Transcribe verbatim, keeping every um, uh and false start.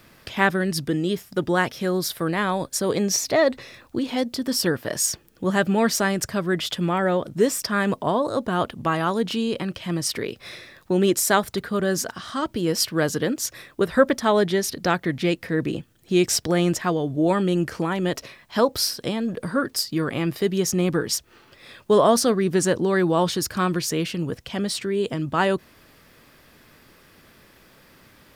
caverns beneath the Black Hills for now, so instead we head to the surface. We'll have more science coverage tomorrow, this time all about biology and chemistry. We'll meet South Dakota's hoppiest residents with herpetologist Doctor Jake Kirby. He explains how a warming climate helps and hurts your amphibious neighbors. We'll also revisit Lori Walsh's conversation with chemistry and bio